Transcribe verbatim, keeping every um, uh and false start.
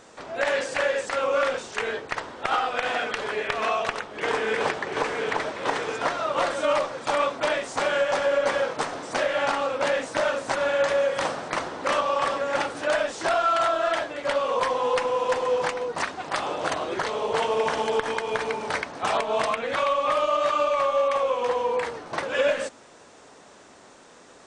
This is the worst trip I've ever been on. What's up, drum bass? Stay out of the bass, go on, Captain Shaw, let me go. I wanna go home. I wanna go home.